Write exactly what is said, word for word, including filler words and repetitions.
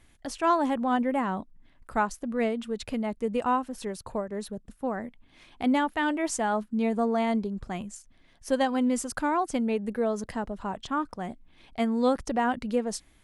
Estralla had wandered out, crossed the bridge which connected the officers' quarters with the fort, and now found herself near the landing place, so that when Missus Carleton made the girls a cup of hot chocolate and looked about to give us